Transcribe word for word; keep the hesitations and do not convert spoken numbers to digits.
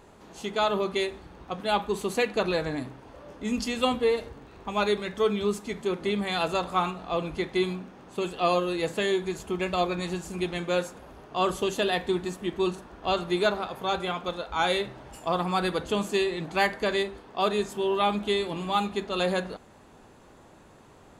शिकार होके अपने आप को सुसाइड कर ले रहे हैं। इन चीज़ों पे हमारे मेट्रो न्यूज़ की जो टीम है, अज़हर खान और उनकी टीम सोच और एस आई के स्टूडेंट ऑर्गेनाइजेशन के मेंबर्स और सोशल एक्टिविटीज़ पीपल्स और दीगर अफराद यहाँ पर आए और हमारे बच्चों से इंटरेक्ट करे और इस प्रोग्राम के उन्वान के तहत